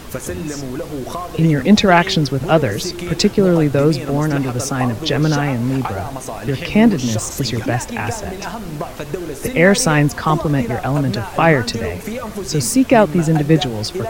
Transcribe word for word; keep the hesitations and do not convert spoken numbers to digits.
In your interactions with others, particularly those born under the sign of Gemini and Libra, your candidness is your best asset. The air signs complement your element of fire today, so seek out these individuals for